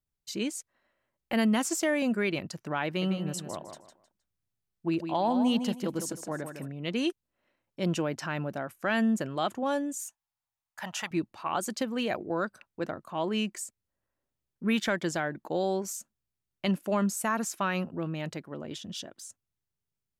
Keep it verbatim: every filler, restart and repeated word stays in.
She's and a necessary ingredient to thriving in this world. We, we all need to feel the support of community, enjoy time with our friends and loved ones, contribute positively at work with our colleagues, reach our desired goals, and form satisfying romantic relationships.